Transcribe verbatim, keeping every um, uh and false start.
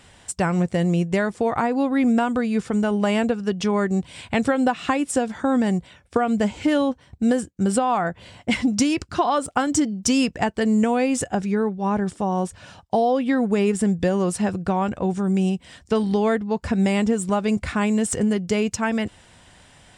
down within me. Therefore, I will remember you from the land of the Jordan and from the heights of Hermon, from the hill Mizar. Deep calls unto deep at the noise of your waterfalls. All your waves and billows have gone over me. The Lord will command his loving kindness in the daytime and